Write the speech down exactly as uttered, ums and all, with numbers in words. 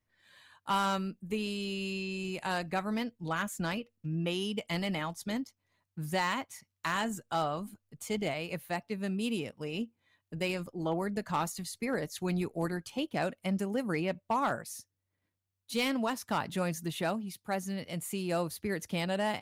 Um, the uh, government last night made an announcement that as of today, effective immediately, they have lowered the cost of spirits when you order takeout and delivery at bars. Jan Westcott joins the show. He's president and C E O of Spirits Canada